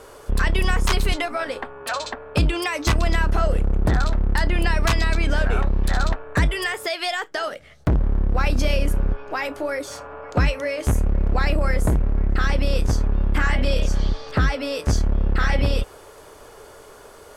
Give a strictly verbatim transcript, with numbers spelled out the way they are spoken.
I do not sniff it or roll it. Nope. It do not drip when I pull it. No. I do not run, I reload no. it. No. I do not save it, I throw it. White J's, white Porsche, white wrist, white horse. Hi bitch, hi bitch, hi bitch, hi bitch.